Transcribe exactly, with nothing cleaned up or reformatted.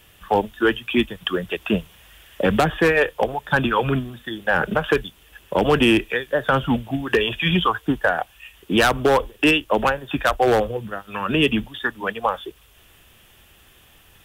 from to educate and to entertain. And Basse, Omo Kandi, Omo Nimse, na, Nasedi, Omo de essence good, the institutions of state are Yabo, they, Omo Nisika, or Hobra, no, near the good said when you must say.